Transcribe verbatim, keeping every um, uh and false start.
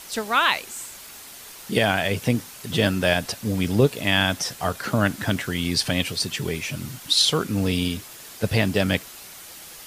to rise. Yeah, I think, Jen, that when we look at our current country's financial situation, certainly the pandemic